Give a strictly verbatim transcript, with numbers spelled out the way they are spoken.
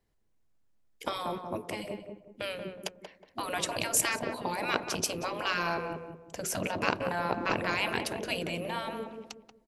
Ờ, ok. Ừ. Ừ, nói chung yêu xa cũng khó em ạ. Chị chỉ mong là thực sự là bạn à, bạn gái em bạn chung thủy đến